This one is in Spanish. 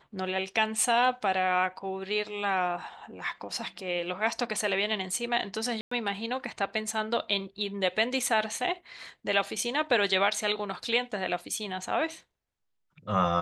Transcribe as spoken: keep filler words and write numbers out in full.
no le alcanza para cubrir la- las cosas que, los gastos que se le vienen encima. Entonces yo me imagino que está pensando en independizarse de la oficina, pero llevarse a algunos clientes de la oficina, ¿sabes?